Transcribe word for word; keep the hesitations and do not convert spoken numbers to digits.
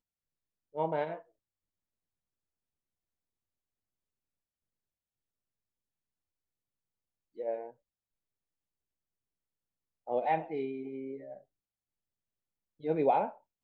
ngon mà. Dạ. Ở em thì nhiều mì Quảng á.